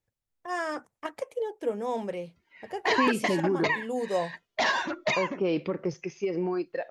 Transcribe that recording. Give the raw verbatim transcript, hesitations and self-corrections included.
Ah, acá tiene otro nombre. Acá creo que Sí, se llama seguro. ludo. Ok, porque es que sí es muy, tra-